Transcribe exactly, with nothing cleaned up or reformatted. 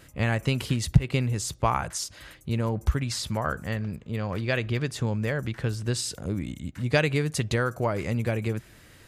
And I think he's picking his spots, you know, pretty smart. And, you know, you got to give it to him there because this, uh, you got to give it to Derek White and you got to give it